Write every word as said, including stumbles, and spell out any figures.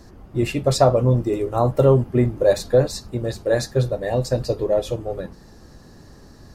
I així passaven un dia i un altre omplint bresques i més bresques de mel sense aturar-se un moment.